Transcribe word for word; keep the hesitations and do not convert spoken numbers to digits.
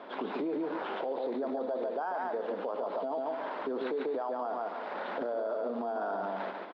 discutir qual seria a modalidade dessa importação. Eu sei que há uma, uma